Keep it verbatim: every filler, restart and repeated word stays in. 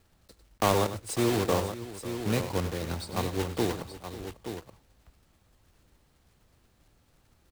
Al Ciuro ne convenas al vulturo.